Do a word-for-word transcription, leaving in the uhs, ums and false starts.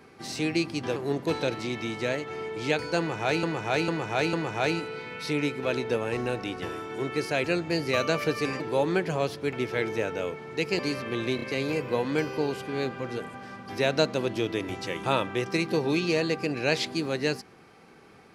सीढ़ी की उनको तरजीह दी जाए, यकदम हाई हाई हाई हाई सीढ़ी वाली दवाएं ना दी जाएं। उनके साइडल में ज़्यादा फैसिलिटी, गवर्नमेंट हॉस्पिटल डिफेक्ट ज़्यादा हो, देखिए चीज़ मिलनी चाहिए, गवर्नमेंट को उसके ऊपर ज़्यादा तवज्जो देनी चाहिए। हाँ बेहतरी तो हुई है, लेकिन रश की वजह से